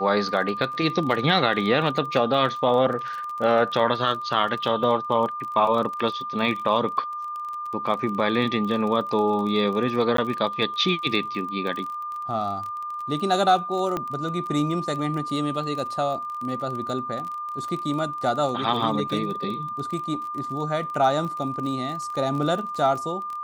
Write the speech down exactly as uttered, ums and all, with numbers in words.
Voice गाड़ी का, तो ये तो बढ़िया गाड़ी है। मतलब चौदह हॉर्स पावर, चौदह सात साढ़े चौदह हॉर्स पावर की पावर प्लस उतना ही टॉर्क, तो काफी बैलेंस्ड इंजन हुआ, तो ये एवरेज वगैरह भी काफी अच्छी ही देती होगी ये गाड़ी। हाँ, लेकिन अगर आपको और मतलब कि प्रीमियम सेगमेंट में चाहिए, मेरे पास एक अच्छा मेरे पास विकल्प है। उसकी कीमत ज़्यादा होगी हाँ हाँ, थोड़ी, बताइए लेकिन बताइए। उसकी की इस- वो है ट्रायम्फ कंपनी है, स्क्रैम्बलर चार सौ